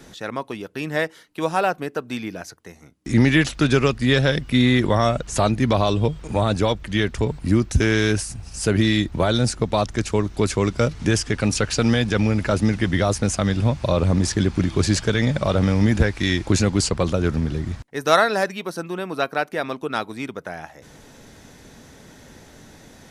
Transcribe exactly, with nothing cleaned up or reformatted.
शर्मा को यकीन है कि वो हालात में तब्दीली ला सकते हैं। इमीडिएट तो जरूरत यह है कि वहाँ शांति बहाल हो, वहाँ जॉब क्रिएट हो, यूथ सभी वायलेंस को पात के छोड़ को छोड़कर देश के कंस्ट्रक्शन में, जम्मू एंड कश्मीर के विकास में शामिल हो, और हम इसके लिए पूरी कोशिश करेंगे और हमें उम्मीद है कि कुछ न कुछ सफलता जरूर मिलेगी। इस दौरान अलहदगी पसंदों ने मुज़ाकरात के अमल को नागुज़ीर बताया है।